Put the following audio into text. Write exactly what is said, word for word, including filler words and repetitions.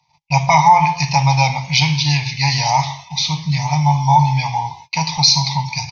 La parole est à Madame Geneviève Gaillard, pour soutenir l'amendement numéro quatre cent trente-quatre.